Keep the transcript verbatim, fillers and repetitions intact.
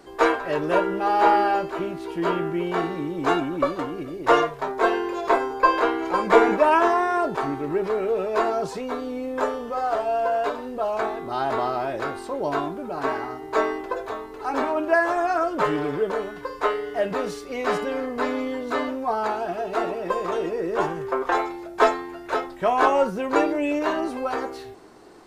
and let my peach tree be. I'm going down to the river, I'll see you by and by. Bye bye, so long, goodbye now. I'm going down to the river, and this is the reason why. Cause the river is wet,